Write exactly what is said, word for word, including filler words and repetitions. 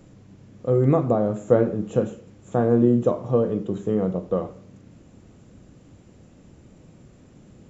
a remark by a friend in church finally jolted her into seeing a doctor